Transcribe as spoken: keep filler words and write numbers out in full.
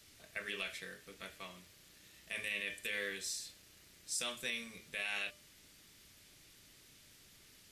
every lecture with my phone. And then if there's something that